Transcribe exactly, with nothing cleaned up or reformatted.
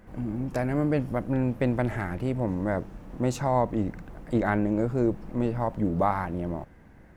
แต่นั้นมันเป็นแบบมันเป็นปัญหาที่ผมแบบไม่ชอบอีกอีกอันหนึ่งก็คือไม่ชอบอยู่บ้านเนี่ยหมอ